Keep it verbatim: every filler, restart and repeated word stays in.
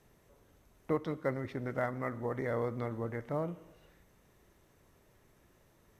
total conviction that I am not body, I was not body at all.